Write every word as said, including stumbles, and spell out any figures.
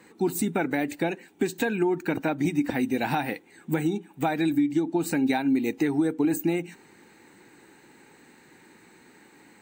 कुर्सी पर बैठकर पिस्टल लोड करता भी दिखाई दे रहा है। वहीं वायरल वीडियो को संज्ञान में लेते हुए पुलिस ने